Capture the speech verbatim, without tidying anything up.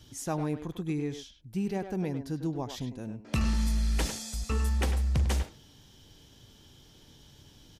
São em português, diretamente de Washington.